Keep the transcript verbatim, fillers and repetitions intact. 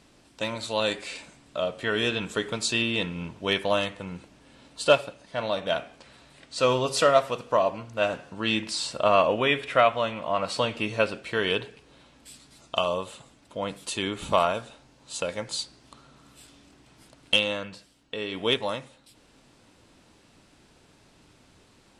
Things like uh, period and frequency and wavelength and stuff kind of like that. So let's start off with a problem that reads uh, a wave traveling on a slinky has a period of zero point two five seconds and a wavelength